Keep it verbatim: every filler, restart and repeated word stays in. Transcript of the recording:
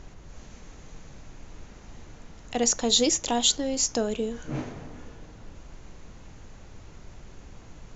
расскажи страшную историю